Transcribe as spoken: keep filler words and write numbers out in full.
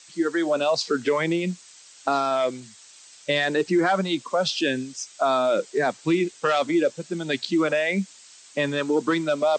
you everyone else for joining. Um, and if you have any questions, uh, yeah, please, for Alvita, put them in the Q and A, and then we'll bring them up